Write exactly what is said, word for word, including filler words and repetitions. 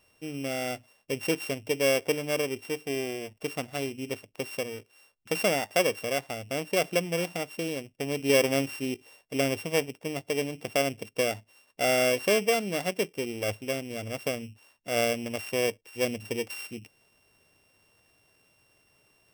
انسبشن كده، كل مرة بتشوفه بتفهم حاجة جديدة في القصة. قصة معقدة بصراحة، كمان في أفلام مريحة نفسيا، كوميديا، رومانسي، اللي لما بشوفها بتكون محتاجة إن أنت فعلا ترتاح. آه شايف بقى إن حتة الأفلام يعني مثلا آه منصات زي نتفليكس،